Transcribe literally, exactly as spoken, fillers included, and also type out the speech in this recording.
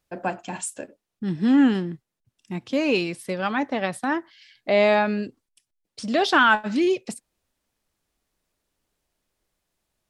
le podcast. Mm-hmm. OK, c'est vraiment intéressant. Euh, puis là, j'ai envie... Parce